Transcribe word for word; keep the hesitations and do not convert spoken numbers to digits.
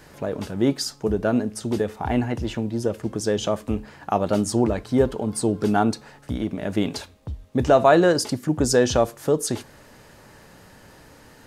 Fly unterwegs wurde dann im Zuge der Vereinheitlichung dieser Fluggesellschaften aber dann so lackiert und so benannt, wie eben erwähnt. Mittlerweile ist die Fluggesellschaft vierzig